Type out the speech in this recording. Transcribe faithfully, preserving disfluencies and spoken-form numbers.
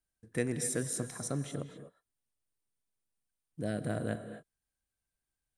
التاني لسه لسه متحسمش بقى. ده ده ده